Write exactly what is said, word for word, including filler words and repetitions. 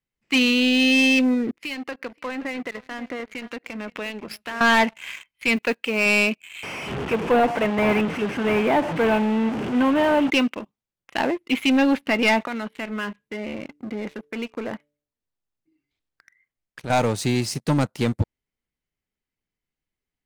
Sí, siento que pueden ser interesantes, siento que me pueden gustar, siento que, que puedo aprender incluso de ellas, pero n- no me he dado el tiempo, ¿sabes? Y sí me gustaría conocer más de, de esas películas. Claro, sí, sí toma tiempo.